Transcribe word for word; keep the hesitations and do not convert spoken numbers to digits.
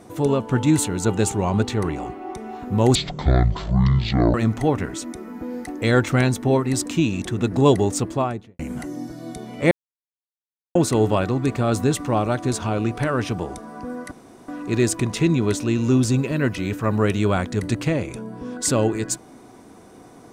full of producers of this raw material. Most countries are importers. Air transport is key to the global supply chain. Air is also vital because this product is highly perishable. It is continuously losing energy from radioactive decay, so it's